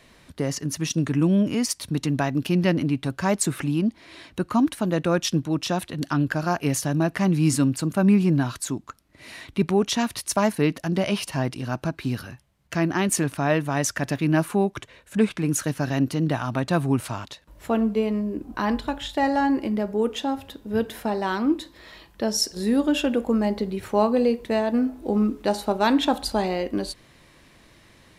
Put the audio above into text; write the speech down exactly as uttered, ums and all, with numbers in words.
der es inzwischen gelungen ist, mit den beiden Kindern in die Türkei zu fliehen, bekommt von der deutschen Botschaft in Ankara erst einmal kein Visum zum Familiennachzug. Die Botschaft zweifelt an der Echtheit ihrer Papiere. Kein Einzelfall, weiß Katharina Vogt, Flüchtlingsreferentin der Arbeiterwohlfahrt. Von den Antragstellern in der Botschaft wird verlangt, dass syrische Dokumente, die vorgelegt werden, um das Verwandtschaftsverhältnis